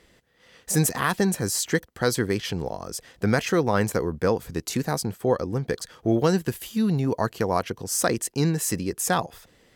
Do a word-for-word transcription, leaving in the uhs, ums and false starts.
Since Athens has strict preservation laws, the metro lines that were built for the two thousand four Olympics were one of the few new archaeological sites in the city itself.